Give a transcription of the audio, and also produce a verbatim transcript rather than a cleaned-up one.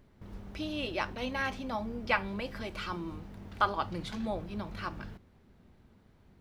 พี่อยากได้หน้าที่น้องยังไม่เคยทำตลอดหนึ่งชั่วโมงที่น้องทำอ่ะ